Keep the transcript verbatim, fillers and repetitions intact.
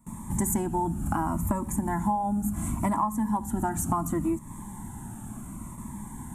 disabled uh, folks in their homes, and it also helps with our sponsored youth.